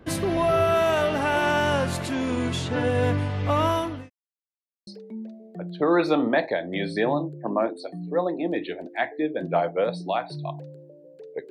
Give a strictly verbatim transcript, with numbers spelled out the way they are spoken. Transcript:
This world has to share only. A tourism mecca, New Zealand promotes a thrilling image of an active and diverse lifestyle. But